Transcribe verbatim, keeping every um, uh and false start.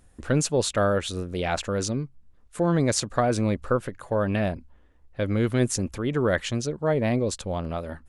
Principal stars of the asterism, forming a surprisingly perfect coronet, have movements in three directions at right angles to one another.